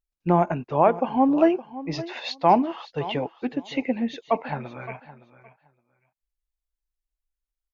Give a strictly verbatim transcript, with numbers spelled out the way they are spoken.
Nei in deibehanneling is it ferstannich dat jo út it sikehús ophelle wurde.